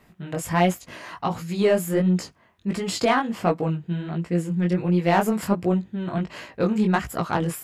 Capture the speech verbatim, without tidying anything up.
Das heißt, auch wir sind mit den Sternen verbunden und wir sind mit dem Universum verbunden und irgendwie macht es auch alles